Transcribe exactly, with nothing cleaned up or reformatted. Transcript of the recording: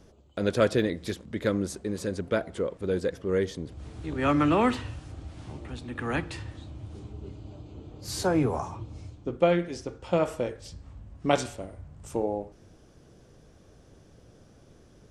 And the Titanic just becomes, in a sense, a backdrop for those explorations. Here we are, my lord. All present and correct. So you are. The boat is the perfect metaphor for